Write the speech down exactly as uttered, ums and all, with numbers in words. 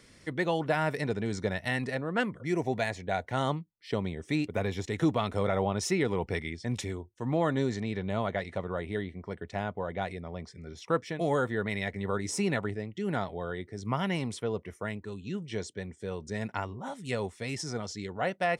Your big old dive into the news is going to end. And remember, beautiful bastard dot com, show me your feet. But that is just a coupon code. I don't want to see your little piggies. And two, for more news you need to know, I got you covered right here. You can click or tap where I got you in the links in the description. Or if you're a maniac and you've already seen everything, do not worry, because my name's Philip DeFranco. You've just been filled in. I love yo faces, and I'll see you right back